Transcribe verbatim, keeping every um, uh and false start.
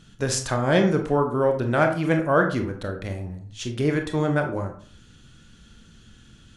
This time, the poor girl did not even argue with D'Artagnan. She gave it to him at once.